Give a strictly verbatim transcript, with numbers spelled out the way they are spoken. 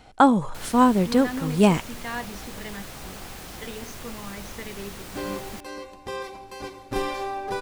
Oh, Father, don't go yet.